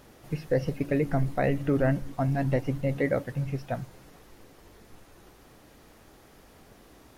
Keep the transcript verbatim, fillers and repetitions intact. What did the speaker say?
is specifically compiled to run on the designated operating system.